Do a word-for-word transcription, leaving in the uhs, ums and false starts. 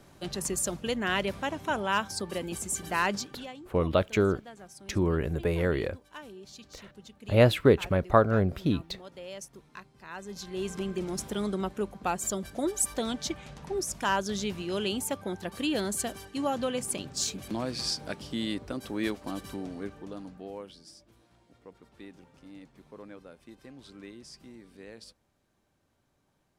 durante a sessão plenária para falar sobre a necessidade e a for lecture tour in the Bay Area. I asked Rich, my partner in Peaked, a Casa de Leis vem demonstrando uma preocupação constante com os casos de violência contra a criança e o adolescente. Nós aqui, tanto eu quanto o Herculano Borges, o próprio Pedro Kemp, o Coronel Davi, temos leis que versam